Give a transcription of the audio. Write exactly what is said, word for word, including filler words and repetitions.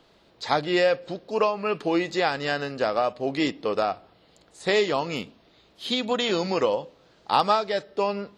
자기의 부끄러움을 보이지 아니하는 자가 복이 있도다. 새 영이 히브리 음으로 아마겟돈